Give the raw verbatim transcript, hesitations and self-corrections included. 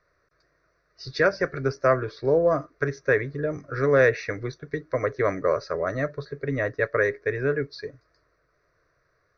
Сейчас я предоставлю слово представителям, желающим выступить по мотивам голосования после принятия проекта резолюции.